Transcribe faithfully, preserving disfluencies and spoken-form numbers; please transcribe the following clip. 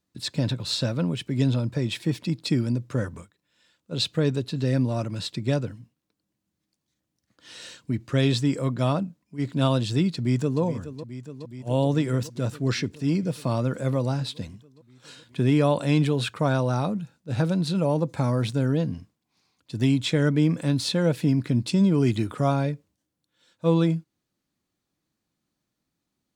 It's Canticle seven, which begins on page fifty-two in the prayer book. Let us pray the Te Deum Laudamus together. We praise Thee, O God. We acknowledge Thee to be the Lord. All the earth doth worship Thee, the Father everlasting. To Thee all angels cry aloud, the heavens and all the powers therein. To Thee cherubim and seraphim continually do cry, Holy,